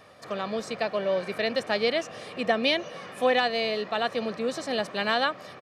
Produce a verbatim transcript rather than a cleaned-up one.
Con la música, con los diferentes talleres y también fuera del Palacio Multiusos, en la explanada.